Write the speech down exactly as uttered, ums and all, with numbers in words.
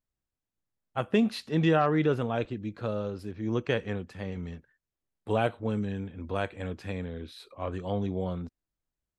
I think India Arie doesn't like it because if you look at entertainment, Black women and Black entertainers are the only ones